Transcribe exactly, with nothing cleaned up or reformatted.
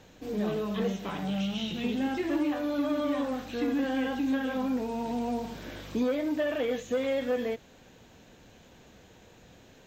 No, ale Spanish.